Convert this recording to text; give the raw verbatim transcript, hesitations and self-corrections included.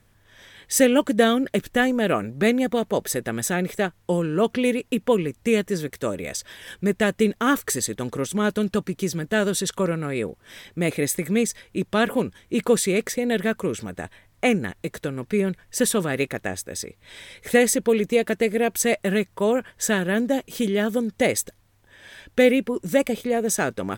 Σε lockdown επτά ημερών μπαίνει από απόψε τα μεσάνυχτα ολόκληρη η πολιτεία της Βικτόριας, μετά την αύξηση των κρουσμάτων τοπικής μετάδοσης κορονοϊού. Μέχρι στιγμής υπάρχουν είκοσι έξι ενεργά κρούσματα, ένα εκ των οποίων σε σοβαρή κατάσταση. Χθες η πολιτεία κατέγραψε ρεκόρ σαράντα χιλιάδες τεστ. Περίπου δέκα χιλιάδες άτομα